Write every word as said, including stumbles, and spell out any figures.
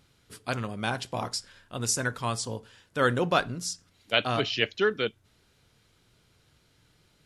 I don't know, a Matchbox on the center console. There are no buttons. That's uh, the shifter that